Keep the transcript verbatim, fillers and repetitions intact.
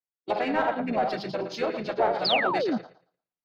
La feina ha continuat sense interrupció fins a quarts de nou del vespre.